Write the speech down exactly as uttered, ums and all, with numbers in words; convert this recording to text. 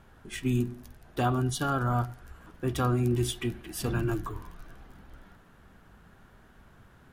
Sri Damansara Battalion District Selangor.